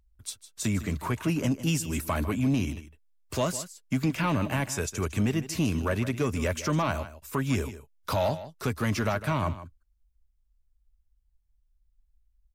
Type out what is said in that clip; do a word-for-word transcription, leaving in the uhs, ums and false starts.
so you can quickly and easily find what you need. Plus, you can count on access to a committed team ready to go the extra mile for you. Call, click Grainger dot com,